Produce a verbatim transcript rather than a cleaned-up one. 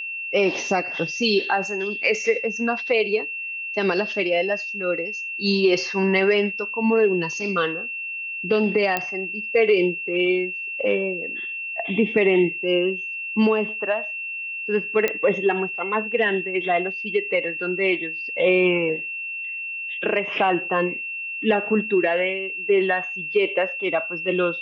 Exacto, sí, hacen un, es, es una feria, se llama la Feria de las Flores y es un evento como de una semana donde hacen diferentes, eh, diferentes muestras. Entonces, por- pues la muestra más grande es la de los silleteros, donde ellos eh, resaltan la cultura de, de las silletas, que era pues de los